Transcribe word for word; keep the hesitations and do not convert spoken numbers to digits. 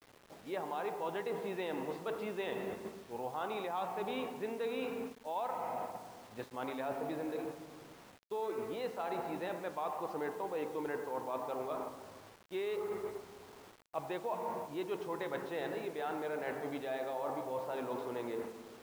ये हमारी पॉजिटिव चीज़ें हैं, मुस्बत चीज़ें हैं। तो रूहानी लिहाज से भी ज़िंदगी और जिस्मानी लिहाज से भी ज़िंदगी। तो ये सारी चीज़ें, अब मैं बात को समेटता हूँ, मैं एक दो मिनट और बात करूँगा कि अब देखो ये जो छोटे बच्चे हैं ना, ये बयान मेरा नेट पे भी जाएगा और भी बहुत सारे लोग सुनेंगे